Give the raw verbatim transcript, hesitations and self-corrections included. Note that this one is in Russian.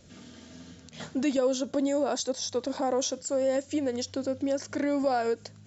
да я уже поняла что что-то хорошее Цой и Афина они что-то от меня скрывают